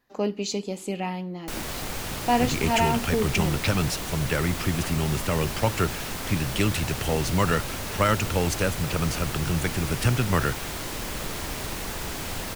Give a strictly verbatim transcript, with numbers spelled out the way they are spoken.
گل پیش کسی رنگ نداشت. براش eighty-year-old Piper John Clements from Derry, previously known as Darrell Proctor, pleaded guilty to Paul's murder. Prior to Paul's death, McClements had been convicted of attempted murder.